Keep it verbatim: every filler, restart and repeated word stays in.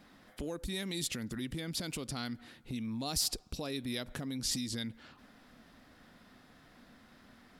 four p.m. Eastern, three p.m. Central Time. He must play the upcoming season.